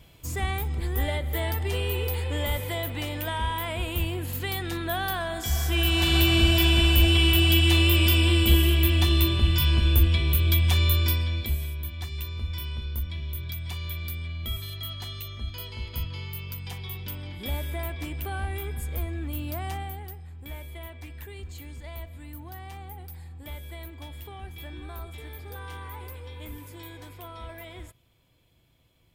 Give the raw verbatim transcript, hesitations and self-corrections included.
Said, let there be, let there be life in the sea. Let there be birds in the air, let there be creatures everywhere, let them go forth and multiply into the forest.